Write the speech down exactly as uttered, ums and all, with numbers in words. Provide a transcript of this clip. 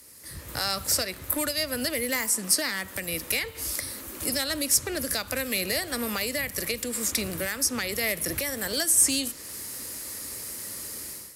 Sorry கூடவே வந்து vanilla எசன்ஸும் add பண்ணியிருக்கேன். இதெல்லாம் மிக்ஸ் பண்ணதுக்கு அப்புறமேலு நம்ம மைதா எடுத்திருக்கேன், டூ ஃபிஃப்டீன் கிராம்ஸ் மைதா எடுத்திருக்கேன். அதை நல்லா சீவ்